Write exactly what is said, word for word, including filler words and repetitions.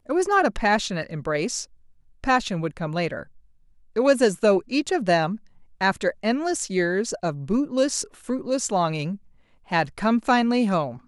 It was not a passionate embrace. Passion would come later. It was as though each of them, after endless years of bootless, fruitless longing, had come finally home.